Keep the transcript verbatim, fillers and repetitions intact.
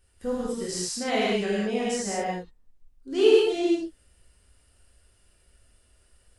Filled with dismay, the young man said, "Leave me."